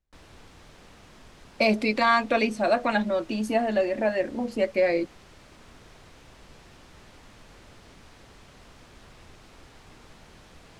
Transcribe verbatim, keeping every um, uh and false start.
Estoy tan actualizada con las noticias de la guerra de Rusia que hay.